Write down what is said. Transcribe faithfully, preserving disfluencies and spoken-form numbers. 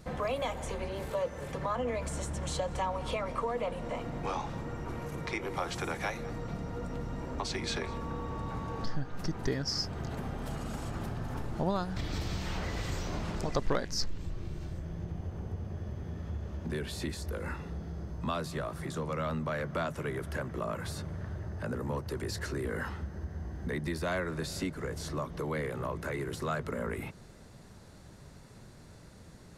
Brain activity, but the monitoring system shut down. We can't record anything. Well, keep me posted, okay? I'll see you soon. Que tenso. Vamos lá. Volta pro Edson. Dear sister, Masyaf is overrun by a battery of Templars, and their motive is clear. They desire the secrets locked away in Altair's library.